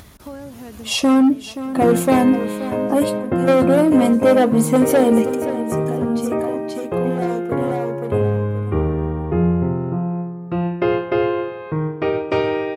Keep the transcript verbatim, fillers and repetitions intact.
John Calfan exploró brevemente la presencia del estilo musical checo en la ópera.